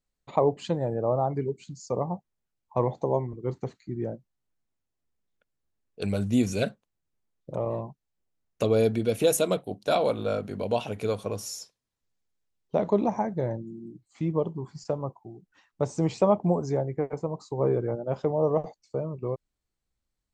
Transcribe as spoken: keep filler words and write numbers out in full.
اوبشن يعني، لو انا عندي الاوبشن الصراحه هروح طبعا من غير تفكير يعني. المالديفز، ها؟ اه. طب هي بيبقى فيها سمك وبتاع ولا بيبقى بحر كده وخلاص؟ لا كل حاجه يعني، في برضه في سمك و... بس مش سمك مؤذي يعني، كده سمك صغير يعني. انا اخر مره رحت فاهم اللي هو